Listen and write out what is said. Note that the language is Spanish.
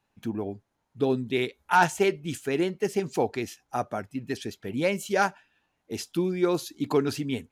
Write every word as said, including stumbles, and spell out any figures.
capítulo donde hace diferentes enfoques a partir de su experiencia, estudios y conocimiento.